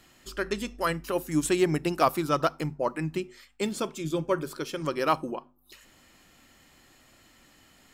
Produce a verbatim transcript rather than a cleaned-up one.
Strategic point of view से ये meeting काफी ज्यादा इंपॉर्टेंट थी, इन सब चीजों पर डिस्कशन वगैरह हुआ।